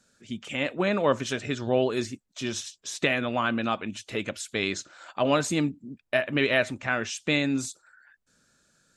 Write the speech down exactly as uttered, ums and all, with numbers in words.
he can't win, or if it's just his role is just stand the lineman up and just take up space. I want to see him maybe add some counter spins,